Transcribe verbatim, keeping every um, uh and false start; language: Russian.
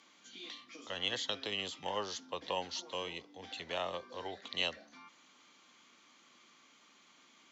конечно ты не сможешь потому что у тебя рук нет